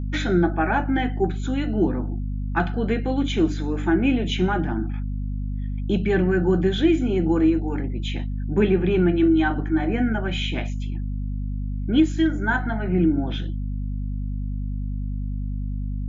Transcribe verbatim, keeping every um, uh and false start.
на парадное купцу Егорову, откуда и получил свою фамилию Чемоданов. И первые годы жизни Егора Егоровича были временем необыкновенного счастья. Ни сын знатного вельможи,